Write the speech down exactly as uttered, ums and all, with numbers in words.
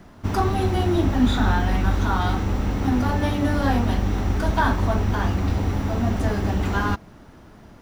ก็ไม่ได้มีปัญหาอะไรนะคะมันก็เรื่อยๆเหมือนก็ต่างคนต่างอยู่ก็มาเจอกันบ้าง